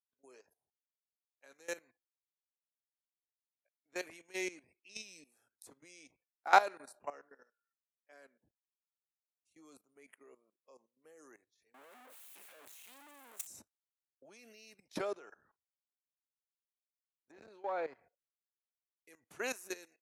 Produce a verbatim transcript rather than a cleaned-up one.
with. And then, then he made Eve to be Adam's partner, and he was the maker of, of marriage. As humans, we need each other. This is why in prison